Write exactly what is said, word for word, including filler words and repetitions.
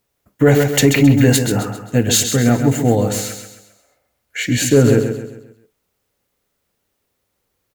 breathtaking vista that is spread out before us. She says it